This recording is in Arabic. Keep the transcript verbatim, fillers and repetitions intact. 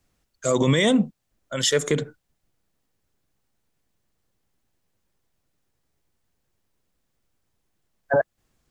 هجوميا انا شايف كده.